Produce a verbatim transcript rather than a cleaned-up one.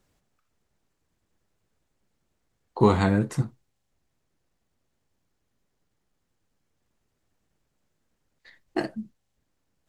Correto.